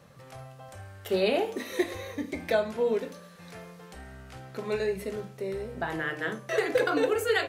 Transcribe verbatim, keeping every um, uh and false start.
¿Qué? Cambur. ¿Cómo lo dicen ustedes? Banana. Cambur suena